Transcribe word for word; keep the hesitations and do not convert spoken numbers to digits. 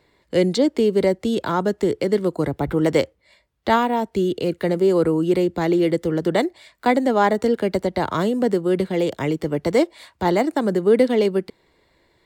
என்று தீவிர தீ ஆபத்து எதிர்வு கூறப்பட்டுள்ளது. டாரா தீ ஏற்கனவே ஒரு உயிரை பலி எடுத்துள்ளதுடன் கடந்த வாரத்தில் கிட்டத்தட்ட ஐம்பது வீடுகளை அழித்துவிட்டது. பலர் தமது வீடுகளை விட்டு